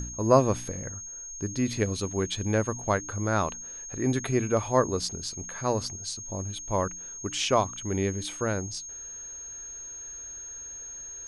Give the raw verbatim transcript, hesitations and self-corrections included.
A love affair, the details of which had never quite come out, had indicated a heartlessness and callousness upon his part which shocked many of his friends.